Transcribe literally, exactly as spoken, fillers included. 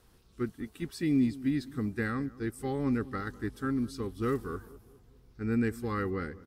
But you keep seeing these bees come down, they fall on their back, they turn themselves over, and then they fly away.